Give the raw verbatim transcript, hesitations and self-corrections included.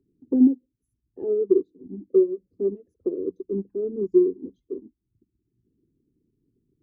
Climax Elevation, or Climax College in Kalamazoo, Michigan.